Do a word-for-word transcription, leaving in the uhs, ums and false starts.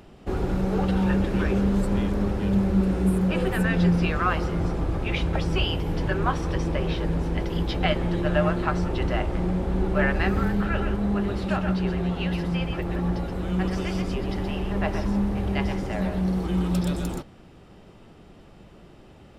Water float free. If an emergency arises, you should proceed to the muster stations at each end of the lower passenger deck, where a member of crew will instruct you in the use of the equipment and assist you to leave the vessel if necessary.